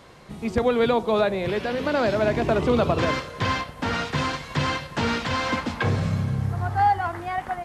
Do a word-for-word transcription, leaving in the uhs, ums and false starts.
Y se vuelve loco Daniel. ¿eh? También van a ver, a ver, acá está la segunda parte.